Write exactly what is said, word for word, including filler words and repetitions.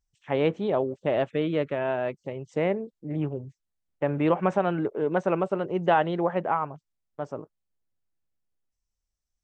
في حياتي او كافيه ك... كانسان ليهم. كان بيروح مثلا مثلا مثلا ادى عينيه لواحد اعمى مثلا.